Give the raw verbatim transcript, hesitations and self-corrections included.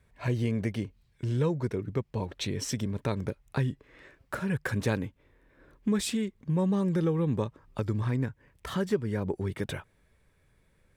ꯍꯌꯦꯡꯗꯒꯤ ꯂꯧꯒꯗꯧꯔꯤꯕ ꯄꯥꯎ-ꯆꯦ ꯑꯁꯤꯒꯤ ꯃꯇꯥꯡꯗ ꯑꯩ ꯈꯔ ꯈꯟꯖꯥꯟꯅꯩ꯫ ꯃꯁꯤ ꯃꯃꯥꯡꯗ ꯂꯧꯔꯝꯕ ꯑꯗꯨꯝꯍꯥꯏꯅ ꯊꯥꯖꯕ ꯌꯥꯕ ꯑꯣꯏꯒꯗ꯭ꯔꯥ?